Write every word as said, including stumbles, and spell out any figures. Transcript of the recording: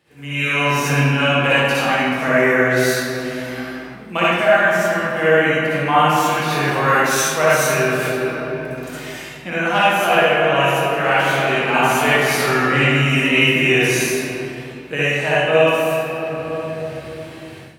Meals and uh, bedtime prayers. My parents were very demonstrative or expressive. And in hindsight, I realized that they're actually agnostics or maybe even atheists. They had both